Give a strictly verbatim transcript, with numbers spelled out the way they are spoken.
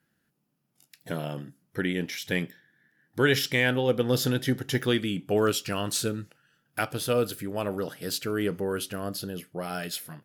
Um, pretty interesting. British Scandal I've been listening to, particularly the Boris Johnson episodes. If you want a real history of Boris Johnson, his rise from